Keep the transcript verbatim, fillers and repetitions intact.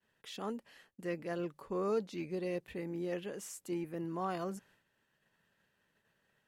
شاند دگل کو جیگر پریمیر ستیون مایلز